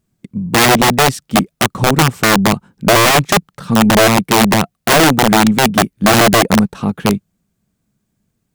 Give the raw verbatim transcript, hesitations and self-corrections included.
ꯕꯪꯒ꯭ꯂꯥꯗꯦꯁꯀꯤ ꯑꯈꯧꯔꯥ ꯐꯥꯎꯕ ꯅꯣꯡꯆꯨꯞ ꯊꯪꯕ ꯃꯥꯏꯀꯩꯗ ꯑꯅꯧꯕ ꯔꯦꯜꯋꯦꯒꯤ ꯂꯝꯕꯤ ꯑꯃ ꯊꯥꯈ꯭ꯔꯦ꯫